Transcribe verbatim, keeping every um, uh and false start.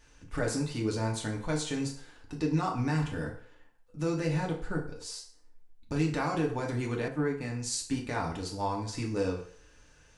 Present, he was answering questions that did not matter, though they had a purpose. But he doubted whether he would ever again speak out as long as he lived.